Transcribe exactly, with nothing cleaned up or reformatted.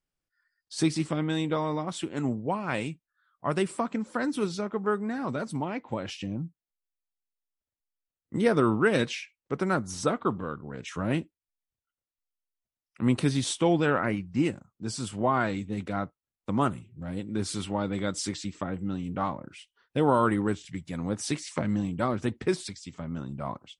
sixty-five million dollars lawsuit. And why are they fucking friends with Zuckerberg now? That's my question. Yeah, they're rich, but they're not Zuckerberg rich, right? I mean, because he stole their idea. This is why they got the money, right? This is why they got sixty-five million dollars. They were already rich to begin with. sixty-five million dollars. They pissed sixty-five million dollars.